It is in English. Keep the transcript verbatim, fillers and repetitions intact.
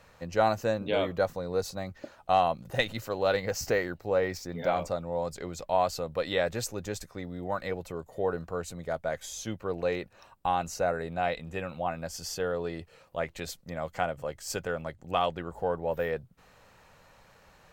And Jonathan, yep. you're definitely listening. Um, thank you for letting us stay at your place in yep. downtown New Orleans. It was awesome. But, yeah, just logistically, we weren't able to record in person. We got back super late on Saturday night and didn't want to necessarily, like, just, you know, kind of, like, sit there and, like, loudly record while they had